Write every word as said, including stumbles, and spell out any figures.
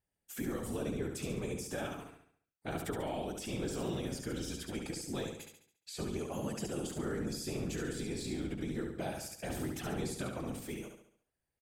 Fear of letting your teammates down. After all, a team is only as good as its weakest link. So you owe it to those wearing the same jersey as you to be your best every time you step on the field.